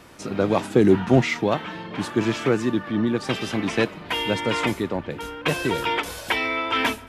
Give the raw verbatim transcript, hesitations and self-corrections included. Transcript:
d'avoir fait le bon choix, puisque j'ai choisi depuis mille neuf cent soixante-dix-sept la station qui est en tête, R T L.